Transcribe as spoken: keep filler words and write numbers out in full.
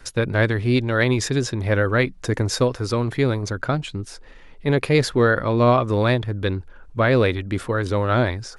that neither he nor any citizen had a right to consult his own feelings or conscience in a case where a law of the land had been violated before his own eyes.